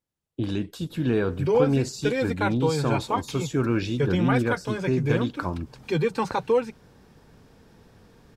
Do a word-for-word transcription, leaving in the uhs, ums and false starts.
Il est titulaire du premier cycle d'une licence en sociologie de l'université d'Alicante.